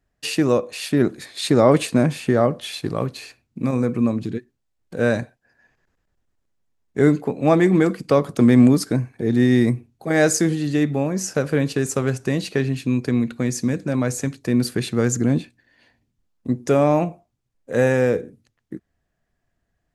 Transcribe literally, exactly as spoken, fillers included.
Chill, Out- chill, chill Out, né? Chill Out, Chill Out. Não lembro o nome direito. É. Eu, enco- um amigo meu que toca também música, ele conhece os D J bons referente a essa vertente, que a gente não tem muito conhecimento, né? Mas sempre tem nos festivais grandes. Então, é,